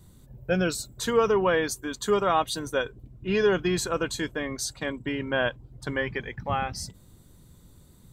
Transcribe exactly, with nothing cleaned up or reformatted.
Then there's two other ways, there's two other options that either of these other two things can be met to make it a class